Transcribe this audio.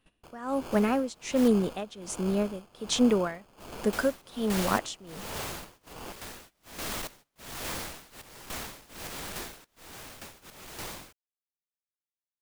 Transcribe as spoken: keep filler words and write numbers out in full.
Well, when I was trimming the edges near the kitchen door, the cook came and watched me.